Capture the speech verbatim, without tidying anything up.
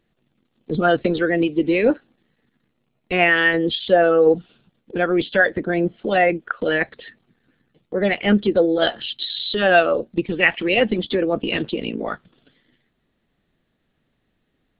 is one of the things we're going to need to do. And so whenever we start the green flag clicked, we're going to empty the list. So, because after we add things to it, it won't be empty anymore.